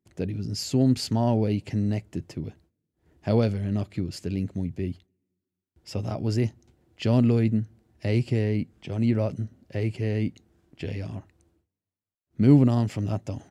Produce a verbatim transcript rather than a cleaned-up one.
that he was in some small way connected to it, however innocuous the link might be. So that was it. John Lydon, aka Johnny Rotten, aka J R. Moving on from that though,